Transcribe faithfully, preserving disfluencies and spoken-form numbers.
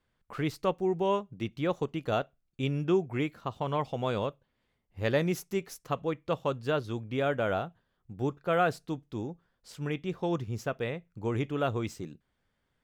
খ্ৰীষ্টপূৰ্ব দ্বিতীয় শতিকাত ইণ্ডো-গ্ৰীক শাসনৰ সময়ত হেলেনিষ্টিক স্থাপত্যসজ্জা যোগ দিয়াৰ দ্বাৰা বুটকাৰা স্তূপটো স্মৃতিসৌধ হিচাপে গঢ়ি তোলা হৈছিল।